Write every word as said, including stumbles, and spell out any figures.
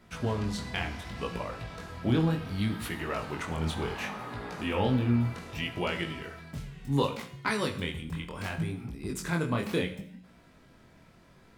Which ones act the part? We'll let you figure out which one is which. The all-new Jeep Wagoneer. Look, I like making people happy. It's kind of my thing.